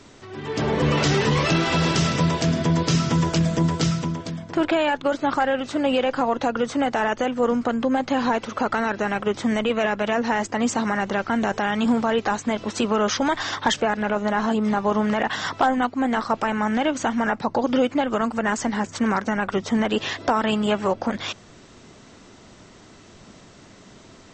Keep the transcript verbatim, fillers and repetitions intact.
Թուրքիայի արտգործնախարարությունը երեք հաղորդագրություն է տարածել, որում պնդում է, թե հայ-թուրքական արձանագրությունների վերաբերյալ Հայաստանի սահմանադրական դատարանի հունվարի տասներկուսի որոշումը, հաշվի առնելով նրա հիմնավորումները, պարունակում է նախապայմաններ և սահմանափակող դրույթներ, որոնք վնաս են հասցնում արձանագրությունների տարրին և ոգուն։